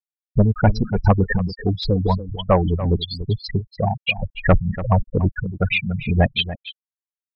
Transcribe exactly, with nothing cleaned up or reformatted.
Democratic Republicans also won control of the legislative branch, governing after the Congressional election.